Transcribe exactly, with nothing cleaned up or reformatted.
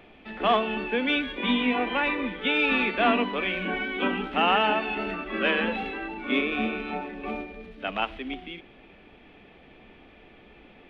Kommt mich fira in jeder Prinz zum Tanze geht, da machte mich die